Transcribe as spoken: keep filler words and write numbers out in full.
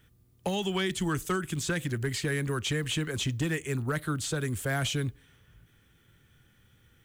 all the way to her third consecutive Big Sky Indoor Championship, and she did it in record-setting fashion.